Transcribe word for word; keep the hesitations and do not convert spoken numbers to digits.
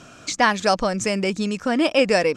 در ژاپن زندگی میکنه اداره